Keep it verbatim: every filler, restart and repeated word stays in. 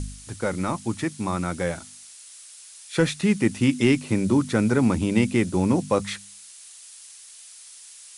करना उचित माना गया। षष्ठी तिथि एक हिंदू चंद्र महीने के दोनों पक्ष